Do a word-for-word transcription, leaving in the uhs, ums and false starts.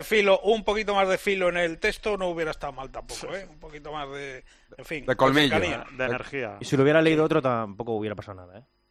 filo, un poquito más de filo en el texto no hubiera estado mal tampoco, ¿eh? Un poquito más de, en fin, de colmillo, de, de energía. Y si lo hubiera leído otro tampoco hubiera pasado nada, ¿eh?